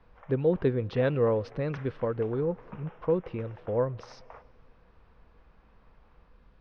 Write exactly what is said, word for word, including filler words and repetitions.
The motive in general stands before the will in protean forms.